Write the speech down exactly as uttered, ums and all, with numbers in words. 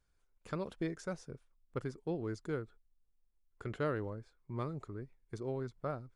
cannot be excessive, but is always good. Contrariwise, melancholy is always bad.